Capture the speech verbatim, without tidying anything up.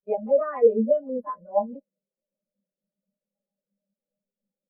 ยังไม่ได้เลยเยี่ยมมือสั่งน้องนี่